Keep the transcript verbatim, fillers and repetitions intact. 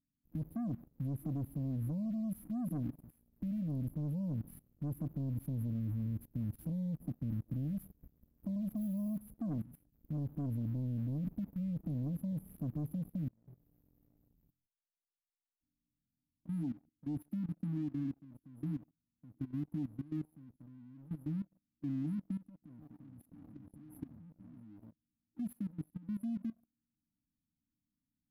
Aqui, você define vários eventos. Para vários eventos, você pode fazer movimentos para frente, para trás, para fazer extensões. Uma curva bem aberta e até mesmo superficial. E, gostar que o modelo pode fazer, você vai fazer essa análise e não tem que ter.